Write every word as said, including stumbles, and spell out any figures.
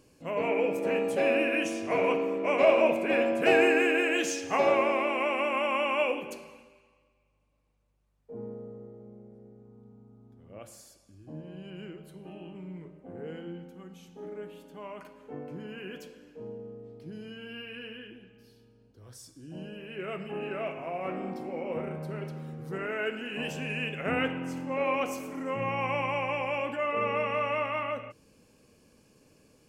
Auf den Tisch schaut, auf den Tisch schaut. Dass ihr zum Elternsprechtag geht, geht, dass ihr mir antwortet, wenn ich ihn etwas frage.